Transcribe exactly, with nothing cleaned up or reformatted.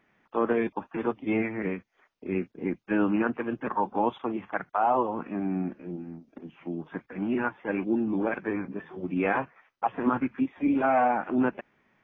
sector costero que es eh, eh, eh, predominantemente rocoso y escarpado en, en, en su cercanía hacia algún lugar de, de seguridad, hace más difícil la, una